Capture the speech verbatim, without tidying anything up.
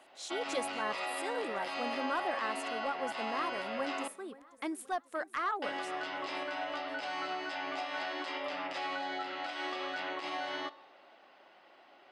She just laughed silly-like when her mother asked her what was the matter and went to sleep, and slept for hours.